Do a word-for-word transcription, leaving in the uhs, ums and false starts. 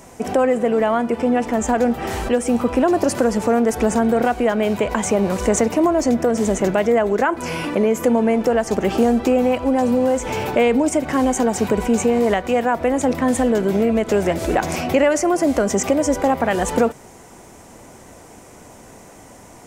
Sectores del Urabá antioqueño alcanzaron los cinco kilómetros, pero se fueron desplazando rápidamente hacia el norte. Acerquémonos entonces hacia el Valle de Aburrá. En este momento la subregión tiene unas nubes eh, muy cercanas a la superficie de la tierra, apenas alcanzan los dos mil metros de altura. Y revisemos entonces qué nos espera para las próximas.